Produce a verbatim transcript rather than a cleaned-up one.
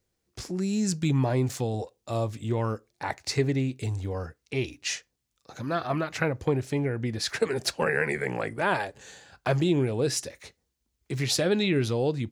please be mindful of your activity and your age. Look, I'm not, I'm not trying to point a finger or be discriminatory or anything like that. I'm being realistic. If you're seventy years old, you